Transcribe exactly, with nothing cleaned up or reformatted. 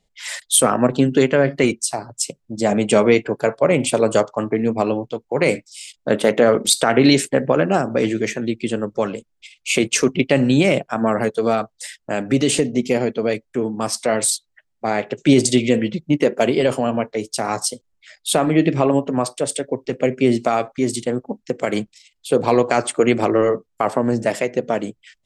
So আমার কিন্তু এটাও একটা ইচ্ছা আছে যে আমি জবে ঢোকার পরে ইনশাল্লাহ জব কন্টিনিউ ভালো মতো করে যেটা স্টাডি লিভ বলে না বা এডুকেশন লিভ কি জন্য বলে, সেই ছুটিটা নিয়ে আমার হয়তোবা বিদেশের দিকে হয়তোবা একটু মাস্টার্স বা একটা পিএইচডি ডিগ্রি যদি নিতে পারি, এরকম আমার একটা ইচ্ছা আছে। সো আমি যদি ভালো মতো মাস্টার্সটা করতে পারি, পিএইচডি বা পিএইচডিটা আমি করতে পারি, সো ভালো কাজ করি, ভালো পারফরমেন্স দেখাইতে পারি,